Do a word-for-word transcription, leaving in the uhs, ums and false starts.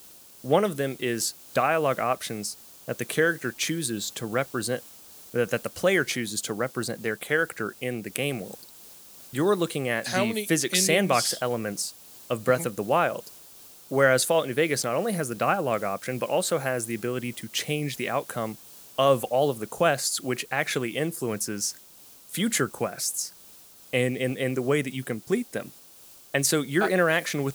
One of them is dialogue options that the character chooses to represent, that the player chooses to represent their character in the game world. You're looking at How the physics endings? sandbox elements of Breath mm-hmm. of the Wild, whereas Fallout New Vegas not only has the dialogue option, but also has the ability to change the outcome of all of the quests, which actually influences future quests and in, in the way that you complete them. And so your I, interaction with